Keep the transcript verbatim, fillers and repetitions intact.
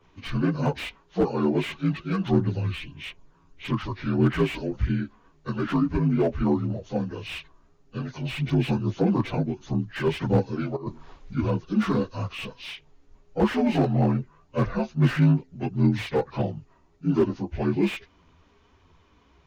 the tuning apps for iOS and Android devices. Search for K O H S L P and make sure you put in the L P or you won't find us. And you can listen to us on your phone or tablet from just about anywhere you have internet access. Our show is online at half machine but moves dot com. You can get it for playlist,